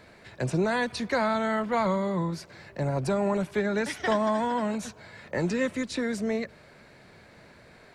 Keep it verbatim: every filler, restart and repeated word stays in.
And tonight you got a rose, and I don't want to feel its thorns. And if you choose me,